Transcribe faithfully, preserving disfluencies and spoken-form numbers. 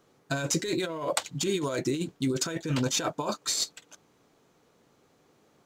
Uh, to get your G U I D, you will type in the chat box